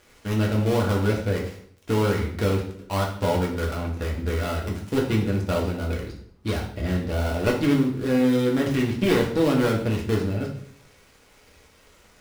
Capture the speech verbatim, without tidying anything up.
And like a more horrific story, ghosts are solving their own thing. They are inflicting themselves on others. Yeah. And uh, let's even uh, mention here, still under unfinished business,